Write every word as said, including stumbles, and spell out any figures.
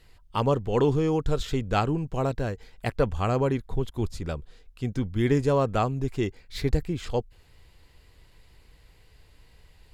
আমার বড় হয়ে ওঠার সেই দারুণ পাড়াটায় একটা ভাড়া বাড়ির খোঁজ করছিলাম, কিন্তু বেড়ে যাওয়া দাম দেখে সেটাকেই সব